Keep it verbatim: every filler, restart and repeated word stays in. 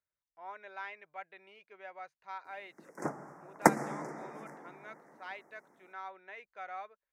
online बड्ड नीक व्यवस्था अछि, मुदा जँ कोनो ढङ्गक साइटक चुनाव नहि करब